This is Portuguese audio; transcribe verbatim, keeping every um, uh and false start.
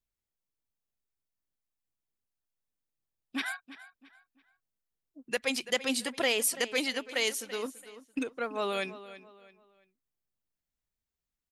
Depende, depende do preço, depende do preço do, do provolone.